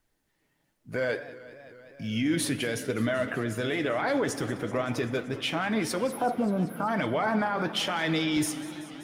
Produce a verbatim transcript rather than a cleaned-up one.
that you suggest that America is the leader. I always took it for granted that the Chinese, so what's happening in China? Why are now the Chinese